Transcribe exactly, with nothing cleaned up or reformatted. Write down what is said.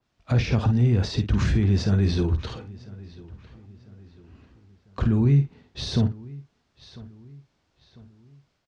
acharnés à s'étouffer les uns les autres. Chloé, son